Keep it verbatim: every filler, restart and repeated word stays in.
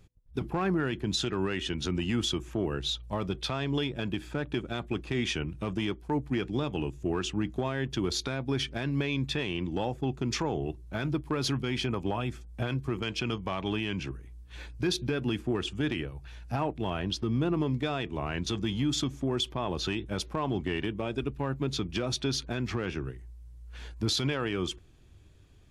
The primary considerations in the use of force are the timely and effective application of the appropriate level of force required to establish and maintain lawful control and the preservation of life and prevention of bodily injury. This deadly force video outlines the minimum guidelines of the use of force policy as promulgated by the Departments of Justice and Treasury. The scenarios